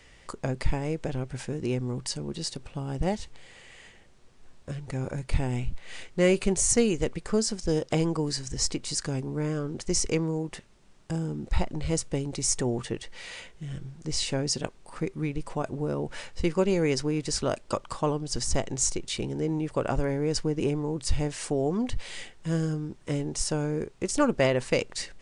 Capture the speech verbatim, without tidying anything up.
okay, but I prefer the emerald, so we'll just apply that and go okay. Now you can see that because of the angles of the stitches going round, this emerald um, pattern has been distorted. Um, this shows it up qu really quite well. So you've got areas where you just like got columns of satin stitching, and then you've got other areas where the emeralds have formed, um, and so it's not a bad effect.